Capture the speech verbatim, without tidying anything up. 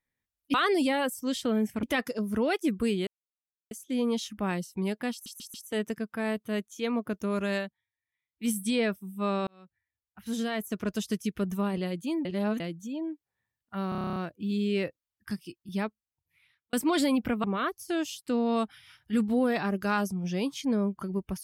А, ну я слышала информацию. Так, вроде бы, если я не ошибаюсь, мне кажется, что это какая-то тема, которая везде в... обсуждается про то, что типа два или один, или один. А, и как я... Возможно, не про информацию, что любой оргазм у женщины, он как бы по